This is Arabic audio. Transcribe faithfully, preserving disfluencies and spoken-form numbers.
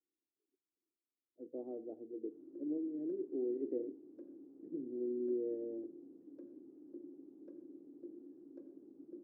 صراحة لحظة بس. المهم يعني وايه تاني و